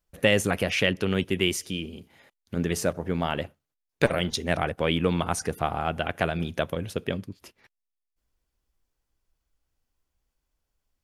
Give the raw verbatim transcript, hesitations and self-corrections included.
Tesla che ha scelto noi tedeschi non deve essere proprio male. Però in generale poi Elon Musk fa da calamita, poi lo sappiamo tutti.